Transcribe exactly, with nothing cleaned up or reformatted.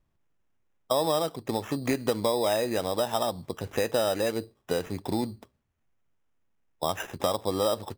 اه، ما انا كنت مبسوط جدا بقى وعادي انا رايح العب. كانت ساعتها لعبة سلك رود، معرفش انت تعرف ولا لا.